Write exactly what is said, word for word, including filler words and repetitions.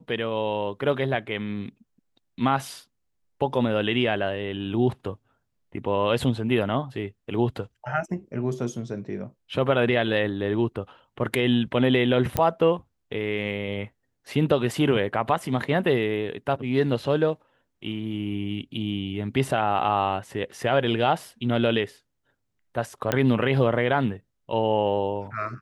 pero creo que es la que m- más poco me dolería, la del gusto. Tipo, es un sentido, ¿no? Sí, el gusto. Ajá, sí, el gusto es un sentido. Yo perdería el, el- el gusto. Porque el ponerle el olfato, eh, siento que sirve. Capaz, imagínate, estás viviendo solo y, y empieza a. Se, se abre el gas y no lo lees. Estás corriendo un riesgo re grande. O, Ajá.